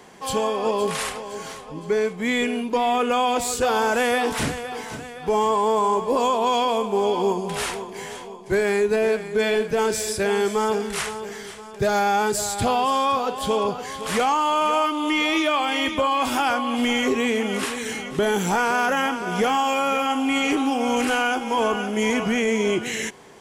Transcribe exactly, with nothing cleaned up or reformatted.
تو ببین بالا سر بابامو، بده به دست من دستاتو، یا میای با هم میریم به حرم، یا میمونم و میبینی